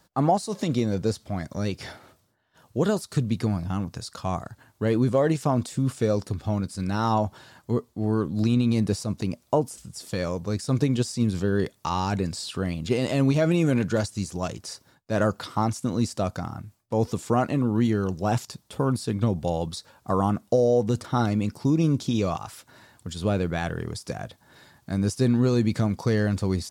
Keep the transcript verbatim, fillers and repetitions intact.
I'm also thinking at this point, like, what else could be going on with this car, right? We've already found two failed components, and now we're, we're leaning into something else that's failed. Like, something just seems very odd and strange. And, and we haven't even addressed these lights that are constantly stuck on. Both the front and rear left turn signal bulbs are on all the time, including key off, which is why their battery was dead. And this didn't really become clear until we